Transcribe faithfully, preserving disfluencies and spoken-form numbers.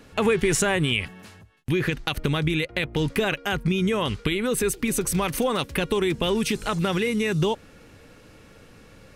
в описании. Выход автомобиля Apple Car отменен. Появился список смартфонов, которые получат обновление до